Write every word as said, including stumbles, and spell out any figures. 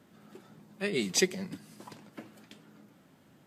Hey, chicken.